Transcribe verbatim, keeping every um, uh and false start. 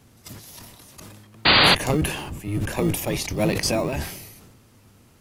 Code for you code-faced relics out there.